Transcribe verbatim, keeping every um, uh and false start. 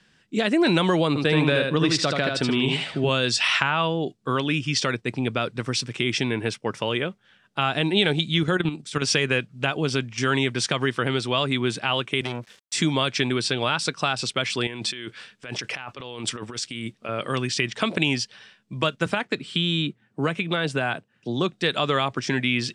Yeah, I think the number one thing that really stuck out to me was how early he started thinking about diversification in his portfolio. Uh, and, you know, he, you heard him sort of say that that was a journey of discovery for him as well. He was allocating too much into a single asset class, especially into venture capital and sort of risky uh, early stage companies. But the fact that he recognized that, looked at other opportunities